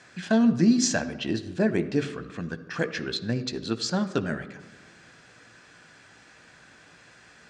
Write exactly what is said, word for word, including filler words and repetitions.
He found these savages very different from the treacherous natives of South America.